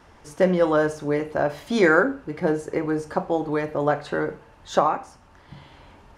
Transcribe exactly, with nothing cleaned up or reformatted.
stimulus with uh, fear because it was coupled with electroshocks.